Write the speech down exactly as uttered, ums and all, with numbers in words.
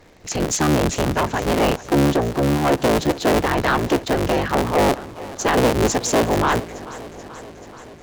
請三年前爆發以嚟公眾公開叫出最大膽激進嘅口號，十一月二十四號晚